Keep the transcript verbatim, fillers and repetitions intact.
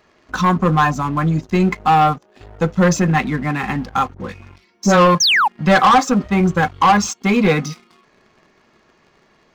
compromise on when you think of the person that you're going to end up with. So there are some things that are stated